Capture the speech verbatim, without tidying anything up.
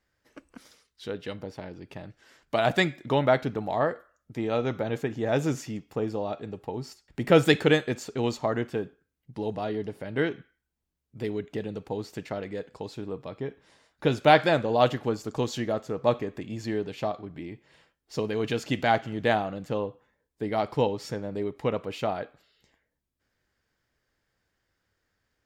Should I jump as high as I can? But I think going back to DeMar, the other benefit he has is he plays a lot in the post. Because they couldn't, it's it was harder to blow by your defender. They would get in the post to try to get closer to the bucket. Because back then, the logic was the closer you got to the bucket, the easier the shot would be. So they would just keep backing you down until they got close, and then they would put up a shot.